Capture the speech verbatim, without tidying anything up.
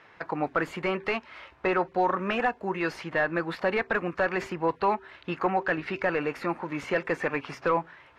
como presidente, pero por mera curiosidad me gustaría preguntarle si votó y cómo califica la elección judicial que se registró